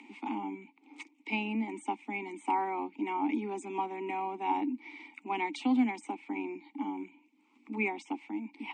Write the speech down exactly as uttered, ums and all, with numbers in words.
um, pain and suffering and sorrow. You know, you as a mother know that when our children are suffering, um, we are suffering. Yeah.